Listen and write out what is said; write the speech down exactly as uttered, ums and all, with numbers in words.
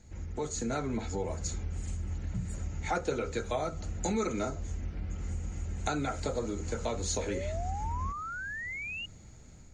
واجتناب المحظورات. حتى الاعتقاد أمرنا أن نعتقد الاعتقاد الصحيح.